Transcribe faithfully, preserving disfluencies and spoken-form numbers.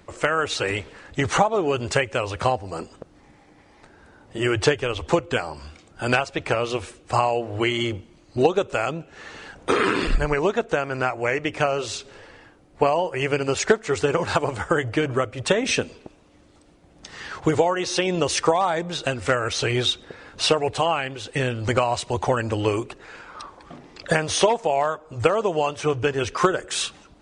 a Pharisee, you probably wouldn't take that as a compliment. You would take it as a put down. And that's because of how we look at them. And we look at them in that way because, well, even in the Scriptures, they don't have a very good reputation. We've already seen the scribes and Pharisees several times in the Gospel according to Luke. And so far, they're the ones who have been his critics.